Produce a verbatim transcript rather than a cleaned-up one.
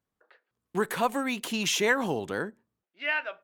Recovery key shareholder? Yeah, the